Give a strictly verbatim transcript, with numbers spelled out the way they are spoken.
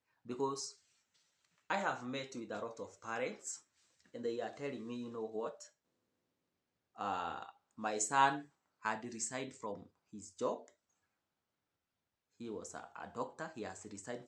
Because I have met with a lot of parents and they are telling me, you know what, uh, my son had resigned from his job. He was a, a doctor. He has resigned